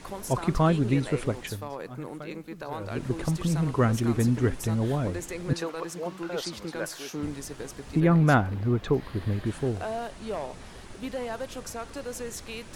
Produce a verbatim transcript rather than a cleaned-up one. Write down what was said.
Occupied with these reflections, I found that the company had gradually been drifting away. The young man who had talked with me before.